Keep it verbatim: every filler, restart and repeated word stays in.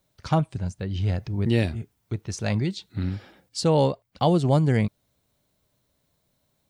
confidence that he had with yeah. with this language. Mm. So I was wondering,